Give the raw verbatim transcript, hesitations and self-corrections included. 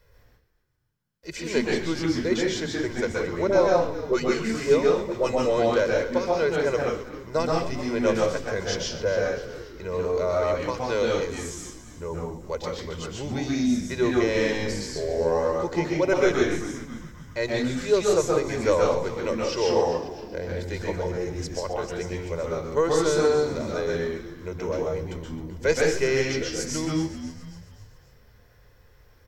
If you make exclusive relationship things that way, well, what you feel at one point that your partner is kind of not giving you enough attention, that you know uh, your partner is you know watching too much movies, video games, or cooking, whatever it is, and you feel something is off, but you're not sure, and you think, oh, maybe this partner is thinking for another person, are they, you know, do I need to investigate, snoop?